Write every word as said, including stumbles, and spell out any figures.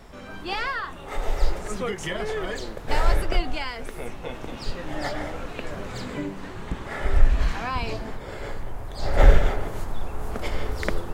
Yeah. That was a good guess, right? That was a good guess. All right.